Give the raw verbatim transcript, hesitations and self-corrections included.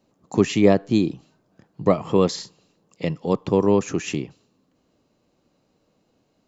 Kushiyaki, Bratwurst and Ootoro Sushi